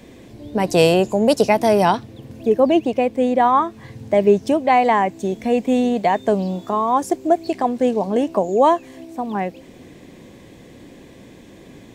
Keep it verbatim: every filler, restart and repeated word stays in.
Mà chị cũng biết chị Cathy hả? Chị có biết chị Cathy đó. Tại vì trước đây là chị Cathy đã từng có xích mích với công ty quản lý cũ á. Xong rồi